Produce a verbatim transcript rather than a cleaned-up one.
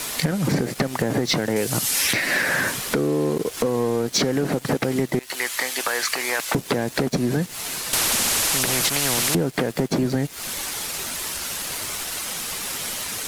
है ना, सिस्टम कैसे चढ़ेगा। तो चलो सबसे पहले देख लेते हैं कि भाई इसके लिए आपको क्या क्या चीज़ें भेजनी होंगी और क्या क्या चीज़ें